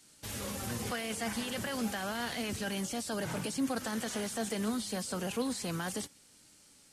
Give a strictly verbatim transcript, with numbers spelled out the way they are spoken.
Pues aquí le preguntaba eh, Florencia sobre por qué es importante hacer estas denuncias sobre Rusia y más después